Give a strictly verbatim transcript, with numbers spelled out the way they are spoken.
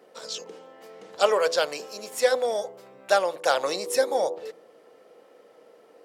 Allora Gianni, iniziamo da lontano, iniziamo